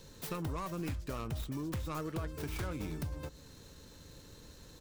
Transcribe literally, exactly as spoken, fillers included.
Some rather neat dance moves I would like to show you.